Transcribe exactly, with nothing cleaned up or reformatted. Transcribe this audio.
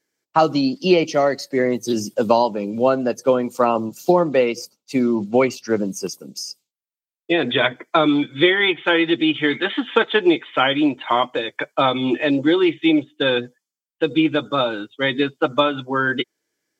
how the E H R experience is evolving, one that's going from form-based to voice-driven systems. Yeah, Jack, I'm very excited to be here. This is such an exciting topic um, and really seems to, to be the buzz, right? It's the buzzword